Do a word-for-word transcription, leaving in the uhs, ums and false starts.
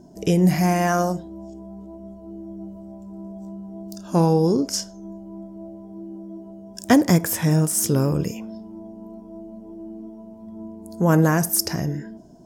Inhale, hold, and exhale slowly. One last time.